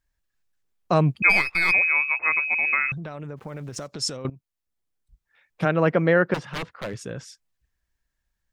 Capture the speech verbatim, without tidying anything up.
Um, down to the point of this episode, kind of like America's health crisis.